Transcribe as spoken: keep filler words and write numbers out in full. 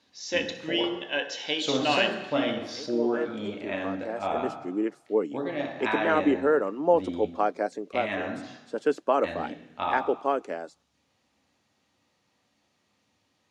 Set green at H nine. So instead of playing four E and, uh, and distributed for you. It can now be heard on multiple podcasting platforms such as Spotify, and, uh, Apple Podcasts,